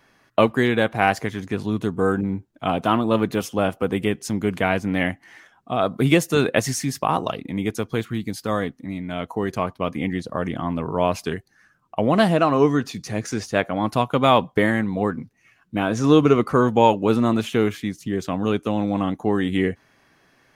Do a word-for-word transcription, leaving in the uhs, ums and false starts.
upgraded at pass catchers, gets Luther Burden. Uh, Dominic Levitt just left, but they get some good guys in there. Uh, but he gets the S E C spotlight, and he gets a place where he can start. I mean, uh, Corey talked about the injuries already on the roster. I want to head on over to Texas Tech. I want to talk about Behren Morton. Now, this is a little bit of a curveball. Wasn't on the show sheets here, so I'm really throwing one on Corey here.